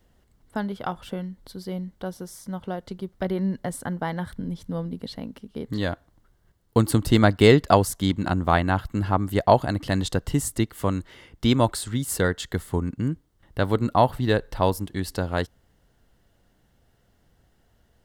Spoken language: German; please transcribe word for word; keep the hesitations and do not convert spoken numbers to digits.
Fand ich auch schön zu sehen, dass es noch Leute gibt, bei denen es an Weihnachten nicht nur um die Geschenke geht. Ja. Und zum Thema Geld ausgeben an Weihnachten haben wir auch eine kleine Statistik von Demox Research gefunden. Da wurden auch wieder tausend Österreich